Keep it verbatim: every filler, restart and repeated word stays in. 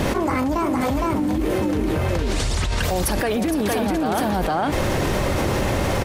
나 아니라 나 아니라. 어, 작가 이름이 작가 이상하다. 이름이 이상하다.